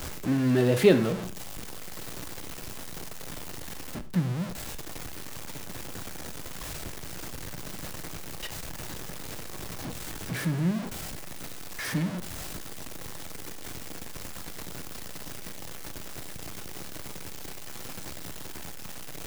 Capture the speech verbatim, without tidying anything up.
Me defiendo.